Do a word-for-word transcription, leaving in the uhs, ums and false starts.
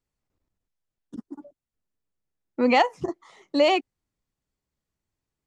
بجد؟ ليه؟